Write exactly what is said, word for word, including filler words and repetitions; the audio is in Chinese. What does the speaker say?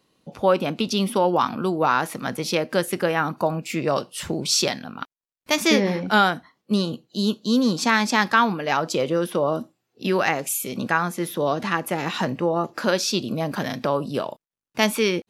活泼一点，毕竟说网络啊什么这些各式各样的工具又出现了嘛。但是呃，你以以你像像刚刚我们了解就是说 U X 你刚刚是说它在很多科系里面可能都有，但是